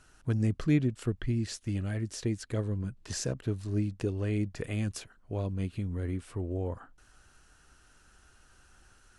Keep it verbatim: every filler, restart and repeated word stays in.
When they pleaded for peace, the United States government deceptively delayed to answer while making ready for war.